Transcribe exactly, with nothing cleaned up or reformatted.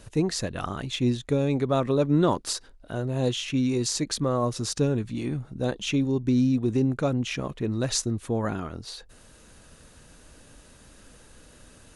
"I think," said I, "she's going about eleven knots, and as she is six miles astern of you, that she will be within gunshot in less than four hours."